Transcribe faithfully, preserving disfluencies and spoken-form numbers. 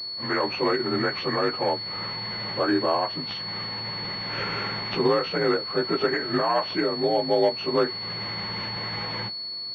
I've been obsolete within next to no time. Bloody bastards. It's the worst thing about printers, they get nastier and more and more obsolete.